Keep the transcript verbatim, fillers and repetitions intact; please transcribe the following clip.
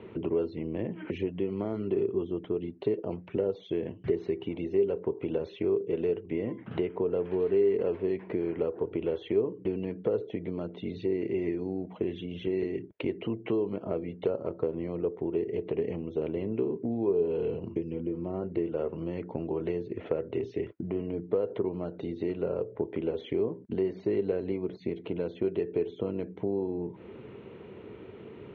droits humains. Je demande aux autorités en place de sécuriser la population et leurs biens, de collaborer avec la population, de ne pas stigmatiser ou préjuger que tout homme habitant à Kaniola pourrait être un Muzalendo ou euh, un élément de l'armée congolaise F A R D C, de ne pas traumatiser la population, laisser la libre circulation des personnes pour